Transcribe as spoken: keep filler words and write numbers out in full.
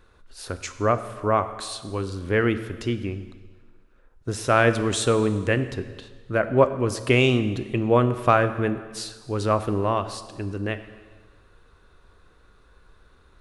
Such rough rocks was very fatiguing. The sides were so indented that what was gained in one five minutes was often lost in the next.